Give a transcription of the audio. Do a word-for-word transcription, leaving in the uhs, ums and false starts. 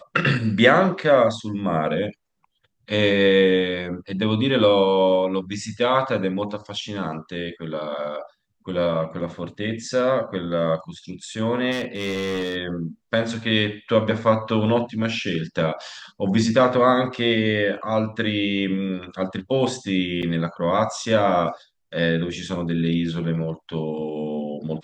Bianca sul mare e, e devo dire l'ho l'ho visitata ed è molto affascinante quella, quella- quella fortezza, quella costruzione e penso che tu abbia fatto un'ottima scelta. Ho visitato anche altri, mh, altri posti nella Croazia, eh, dove ci sono delle isole molto, molto